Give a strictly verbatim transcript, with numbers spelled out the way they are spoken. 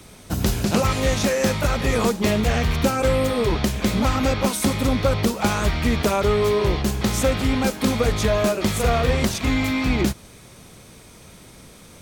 Hlavně, že je tady hodně nektaru, máme basu, trumpetu a kytaru, sedíme tu večer celičký.